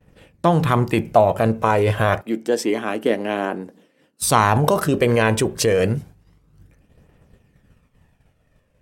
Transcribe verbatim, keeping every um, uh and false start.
ต้องทำติดต่อกันไปหากหยุดจะเสียหายแก่งานสามก็คือเป็นงานฉุกเฉิน